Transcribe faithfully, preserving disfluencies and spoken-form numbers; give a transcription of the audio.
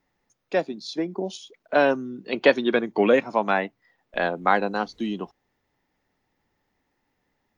Kevin Swinkels. Um, en Kevin, je bent een collega van mij. Uh, maar daarnaast doe je nog